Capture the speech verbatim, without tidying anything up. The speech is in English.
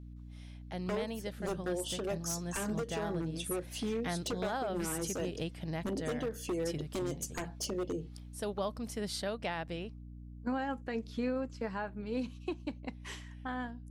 and Both many different holistic and wellness and modalities, and to loves to be a connector to the community. Activity. So welcome to the show, Gabby. Well, thank you to have me. uh.